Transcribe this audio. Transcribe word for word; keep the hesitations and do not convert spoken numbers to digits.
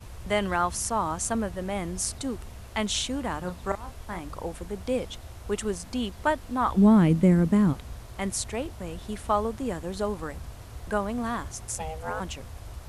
Then Ralph saw some of the men stoop and shoot out a broad plank over the ditch, which was deep but not wide thereabout, and straightway he followed the others over it, going last, save Roger.